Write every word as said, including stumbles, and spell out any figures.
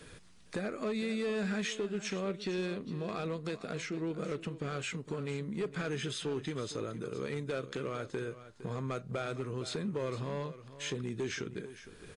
در آیه هشتاد و چهار که ما الان قطعش رو براتون پخش میکنیم یه پرش صوتی مثلا داره و این در قرائت محمد بدر حسین بارها شنیده شده.